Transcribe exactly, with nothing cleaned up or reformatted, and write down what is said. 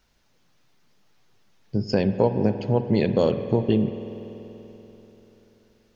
The same Bob that taught me about booking.